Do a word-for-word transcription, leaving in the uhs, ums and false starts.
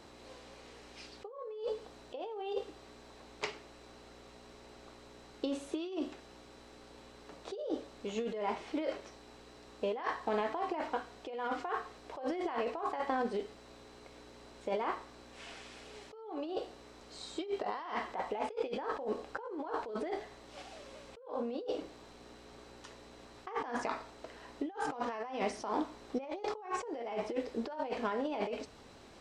Pour me. Eh oui. Ici, qui joue de la flûte? Et là, on attend que l'enfant produise la réponse attendue. C'est la fourmi. Super! Tu as placé tes dents pour, comme moi pour dire fourmi. Attention! Lorsqu'on travaille un son, les rétroactions de l'adulte doivent être en lien avec